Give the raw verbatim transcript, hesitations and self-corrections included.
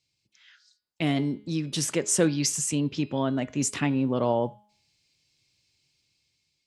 And you just get so used to seeing people in like these tiny little